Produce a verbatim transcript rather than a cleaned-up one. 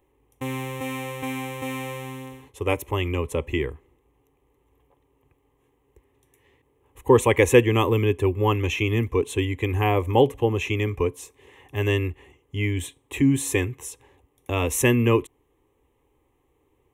So that's playing notes up here. Of course, like I said, you're not limited to one machine input, so you can have multiple machine inputs and then use two synths, uh, send notes